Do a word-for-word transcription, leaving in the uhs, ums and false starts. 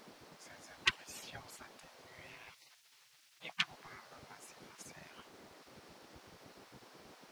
ces impressions s'atténuèrent et tombèrent à s'effacer.